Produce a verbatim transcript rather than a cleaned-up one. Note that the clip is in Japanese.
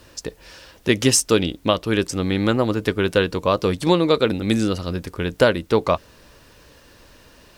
してでゲストに、まあ、トイレッツのみんなも出てくれたりとか、あと生き物係の水野さんが出てくれたりとか、